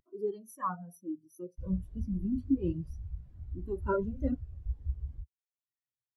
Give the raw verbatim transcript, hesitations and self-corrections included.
eu gerenciava as redes, só que eram, tipo assim, vinte clientes. Então eu ficava o dia inteiro